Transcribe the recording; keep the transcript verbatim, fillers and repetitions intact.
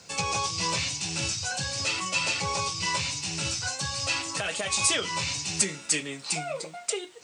Gotta catch a tune.